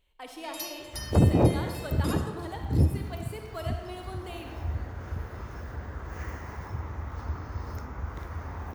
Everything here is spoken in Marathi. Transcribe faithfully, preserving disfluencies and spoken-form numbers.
अशी आहे, सरकार स्वतः तुम्हाला तुमचे पैसे परत मिळवून देईल.